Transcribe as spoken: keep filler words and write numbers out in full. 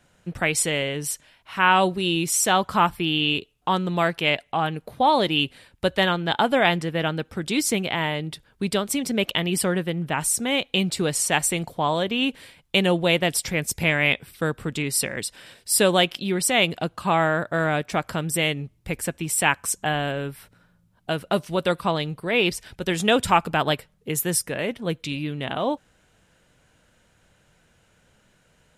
prices, how we sell coffee on the market on quality, but then on the other end of it, on the producing end, we don't seem to make any sort of investment into assessing quality in a way that's transparent for producers. So like you were saying, a car or a truck comes in, picks up these sacks of of of what they're calling grapes, but there's no talk about like, is this good? Like, do you know?